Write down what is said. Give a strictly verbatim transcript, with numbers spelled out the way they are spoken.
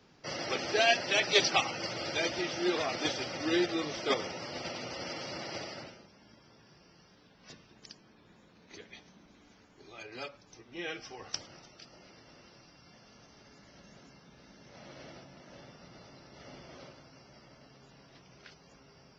But that, that gets hot. That gets real hot. This is a great little stove. Okay. We'll light it up again for...